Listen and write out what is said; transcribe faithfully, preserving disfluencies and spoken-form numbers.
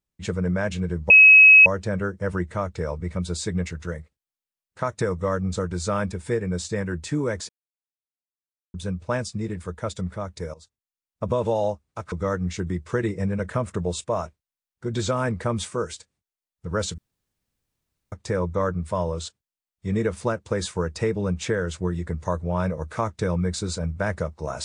of an imaginative bartender, every cocktail becomes a signature drink. Cocktail gardens are designed to fit in a standard two by herbs and plants needed for custom cocktails. Above all, a garden should be pretty and in a comfortable spot. Good design comes first. The recipe cocktail garden follows. You need a flat place for a table and chairs where you can park wine or cocktail mixes and backup glass.